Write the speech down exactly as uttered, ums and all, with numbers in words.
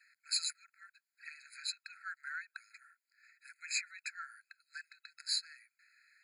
Missus Woodward paid a visit to her married daughter, and when she returned, Linda did the same.